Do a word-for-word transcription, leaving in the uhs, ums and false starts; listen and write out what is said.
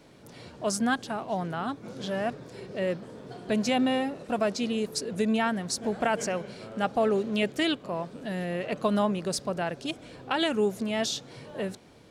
Oznacza ona, że będziemy prowadzili wymianę, współpracę na polu nie tylko ekonomii, gospodarki, ale również